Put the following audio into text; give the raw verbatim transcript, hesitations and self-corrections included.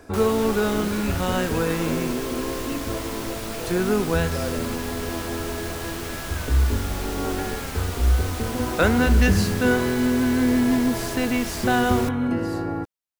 Golden highway to the west, and the distant city sounds